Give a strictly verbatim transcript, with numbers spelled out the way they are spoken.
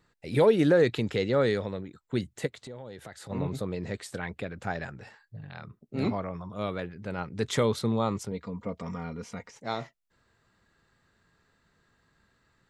Jag gillar ju Kincaid, jag är ju honom skithögt. Jag har ju faktiskt honom mm. som min högst rankade tight end. Jag mm. har honom över den här, The Chosen One som vi kommer att prata om här alldeles strax. Ja.